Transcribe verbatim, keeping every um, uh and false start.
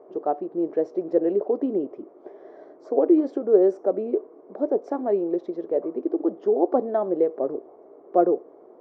जो काफ़ी इतनी इंटरेस्टिंग जनरली होती नहीं थी। So what we used to do is, कभी बहुत अच्छा हमारी इंग्लिश टीचर कहती थी कि तुमको जो पढ़ना मिले पढ़ो पढ़ो